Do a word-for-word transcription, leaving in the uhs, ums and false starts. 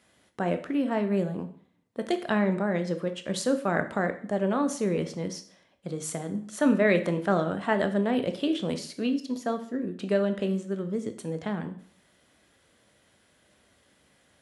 by a pretty high railing, the thick iron bars of which are so far apart that in all seriousness, it is said, some very thin fellow had of a night occasionally squeezed himself through to go and pay his little visits in the town.